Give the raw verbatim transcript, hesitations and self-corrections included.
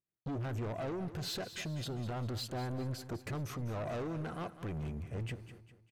You have your own perceptions and understandings that come from your own upbringing, edu-